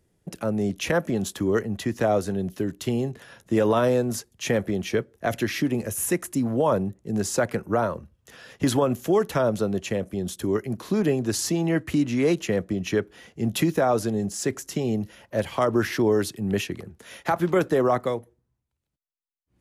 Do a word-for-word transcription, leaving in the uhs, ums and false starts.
On the Champions Tour in two thousand thirteen, the Allianz Championship, after shooting a sixty-one in the second round. He's won four times on the Champions Tour, including the Senior P G A Championship in two thousand sixteen at Harbor Shores in Michigan. Happy birthday, Rocco.